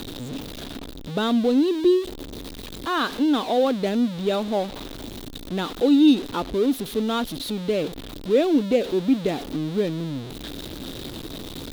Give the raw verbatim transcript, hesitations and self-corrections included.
Bambɔni bi a na ɔwɔ dɛm bea hɔ na oyii apolisifo no ato so dɛ woehu dɛ obi da nwura no mu.